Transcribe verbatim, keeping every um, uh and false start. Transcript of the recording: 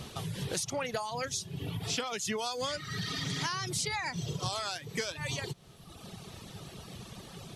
It's twenty dollars. Shows, you want one? Um, sure. All right, good.